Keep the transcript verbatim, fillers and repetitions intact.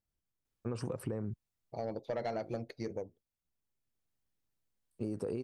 انا اشوف افلام. انا بتفرج على افلام كتير برضه. ايه ده؟ ايه